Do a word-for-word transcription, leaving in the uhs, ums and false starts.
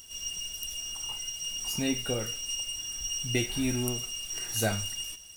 snake curd, Bekiru Zam.